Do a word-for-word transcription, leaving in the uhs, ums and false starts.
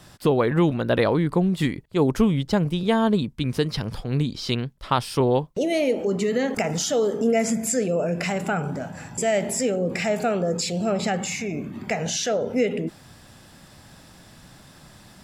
作为入门的疗愈工具，有助于降低压力并增强同理心。他说，因为我觉得感受应该是自由而开放的，在自由开放的情况下去感受阅读。